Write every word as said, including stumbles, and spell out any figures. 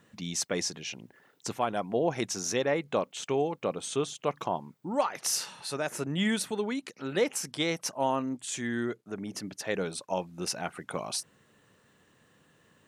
D Space Edition. To find out more, head to z a dot store dot asus dot com. Right, so that's the news for the week. Let's get on to the meat and potatoes of this Africast.